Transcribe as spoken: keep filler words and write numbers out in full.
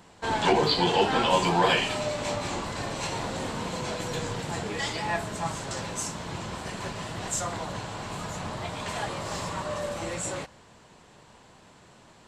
Doors will open on the right. You have to talk to this. At some point.